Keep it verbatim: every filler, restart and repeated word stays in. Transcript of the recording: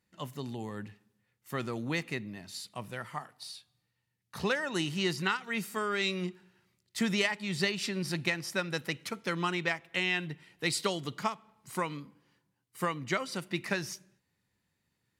of the Lord for the wickedness of their hearts. Clearly, he is not referring to the accusations against them that they took their money back and they stole the cup from, from Joseph, because